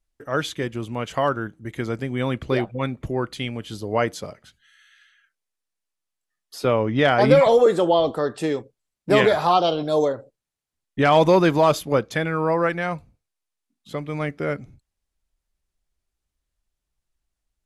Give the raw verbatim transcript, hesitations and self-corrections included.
our schedule is much harder because I think we only play yeah. one poor team, which is the White Sox. So, yeah. And they're you, always a wild card, too. They'll yeah. get hot out of nowhere. Yeah, although they've lost, what, ten in a row right now? Something like that.